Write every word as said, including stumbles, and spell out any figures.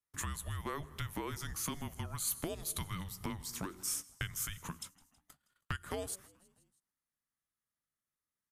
without devising some of the response to those, those threats in secret. Because